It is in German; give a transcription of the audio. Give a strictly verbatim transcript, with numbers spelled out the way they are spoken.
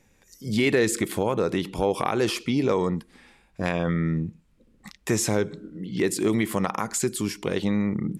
jeder ist gefordert. Ich brauche alle Spieler und ähm, deshalb jetzt irgendwie von einer Achse zu sprechen,